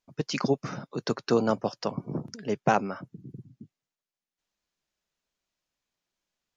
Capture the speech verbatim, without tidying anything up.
Petit groupe autochtone important, les Pam.